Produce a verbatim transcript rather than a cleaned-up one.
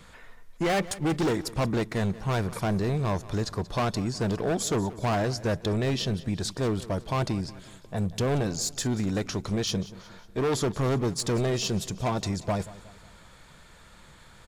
The Act regulates public and private funding of political parties, and it also requires that donations be disclosed by parties and donors to the Electoral Commission. It also prohibits donations to parties by